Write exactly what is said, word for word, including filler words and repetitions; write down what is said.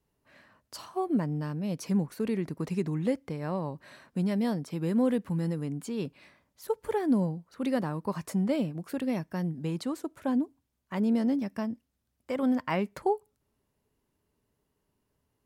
처음 만남에 제 목소리를 듣고 되게 놀랬대요. 왜냐면 제 외모를 보면은 왠지 소프라노 소리가 나올 것 같은데 목소리가 약간 메조 소프라노? 아니면은 약간 때로는 알토?